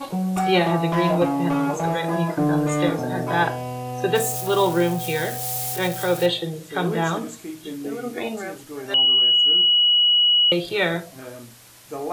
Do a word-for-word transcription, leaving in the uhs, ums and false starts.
Yeah, it had the green wood panels, and right when you come down the stairs it had that. So this little room here, during Prohibition, you come down, the little green room. Going all the way through. Here. Um,